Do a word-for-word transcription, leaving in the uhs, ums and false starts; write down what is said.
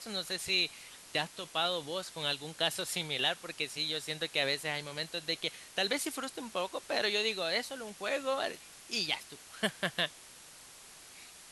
No sé si te has topado vos con algún caso similar, porque sí, yo siento que a veces hay momentos de que tal vez sí frustra un poco, pero yo digo, es solo un juego y ya estuvo.